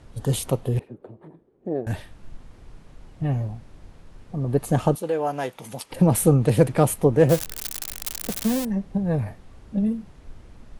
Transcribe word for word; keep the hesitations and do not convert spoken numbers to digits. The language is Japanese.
でしたというか、ええ、ええ、あの別に外れはないと思ってますんで、ガストで。ええ、